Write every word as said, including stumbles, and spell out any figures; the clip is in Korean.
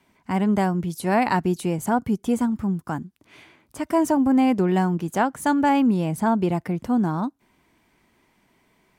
아름다운 비주얼 아비주에서 뷰티 상품권, 착한 성분의 놀라운 기적 썬바이미에서 미라클 토너,